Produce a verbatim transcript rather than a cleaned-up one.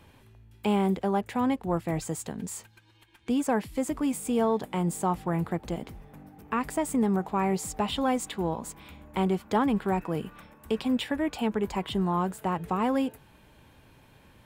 And electronic warfare systems. These are physically sealed and software encrypted. Accessing them requires specialized tools, and if done incorrectly, it can trigger tamper detection logs that violate